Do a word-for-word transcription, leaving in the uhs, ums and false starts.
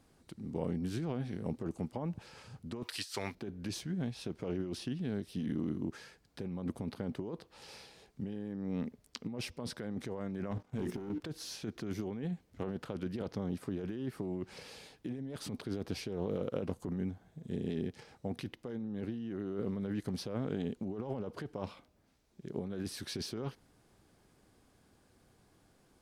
Bon, une usure, hein, on peut le comprendre. D'autres qui sont peut-être déçus, hein, ça peut arriver aussi, euh, qui, ou, tellement de contraintes ou autres. Mais euh, moi, je pense quand même qu'il y aura un élan. Et que peut-être cette journée permettra de dire, attends, il faut y aller. Il faut... Et les maires sont très attachés à leur, à leur commune. Et on ne quitte pas une mairie, euh, à mon avis, comme ça. Et, ou alors on la prépare. Et on a des successeurs.